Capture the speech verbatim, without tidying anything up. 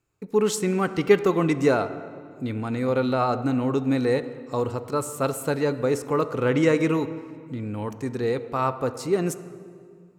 Purush cinema ticket ತೊಗೊಂಡಿದ್ಯಾ? ನಿಮ್ಮ ಮನೆಯವರೆಲ್ಲ ಅದನ್ನ ನೋಡಿದ್ಮೇಲೆ ಅವ್ರ ಹತ್ರ ಸರ್ ಸರಿಯಾಗಿ ಬೈಸ್ಕೊಳಕ್ ರೆಡಿಯಾಗಿರು. ನೀನ್ ನೋಡ್ತಿದ್ರೆ ಪಾಪಚ್ಚಿ ಅನಿಸ್